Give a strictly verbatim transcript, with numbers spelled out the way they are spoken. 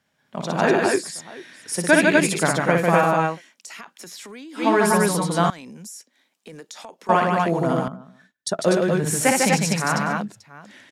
not a hoax. So go to your Instagram profile, tap the three horizontal lines in the top right corner to open the Settings tab.